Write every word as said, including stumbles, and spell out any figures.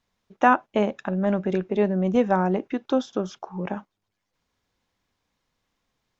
La città è, almeno per il periodo medievale, piuttosto oscura.